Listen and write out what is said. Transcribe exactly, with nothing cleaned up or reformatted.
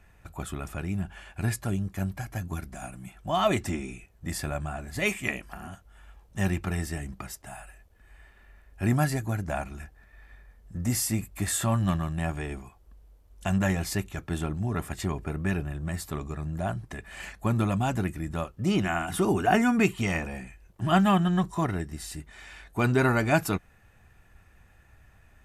Acqua sulla farina, restò incantata a guardarmi. «Muoviti!» disse la madre. «Sei scema?» E riprese a impastare. Rimasi a guardarle. Dissi che sonno non ne avevo. Andai al secchio appeso al muro e facevo per bere nel mestolo grondante, quando la madre gridò: «Dina, su, dagli un bicchiere!» «Ma no, non occorre», dissi. «Quando ero ragazzo